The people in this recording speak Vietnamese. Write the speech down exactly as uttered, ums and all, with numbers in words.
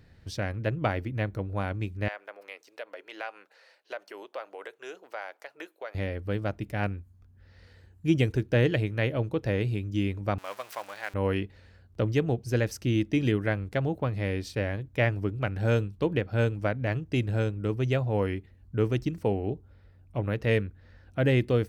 sản đánh bại Việt Nam Cộng hòa miền Nam năm một nghìn chín trăm bảy mươi lăm, làm chủ toàn bộ đất nước và cắt đứt quan hệ với Vatican. Ghi nhận thực tế là hiện nay ông có thể hiện diện và mở văn phòng ở Hà Nội. Tổng giám mục Zalewski tiên liệu rằng các mối quan hệ sẽ càng vững mạnh hơn, tốt đẹp hơn và đáng tin hơn đối với giáo hội, đối với chính phủ. Ông nói thêm, ở đây tôi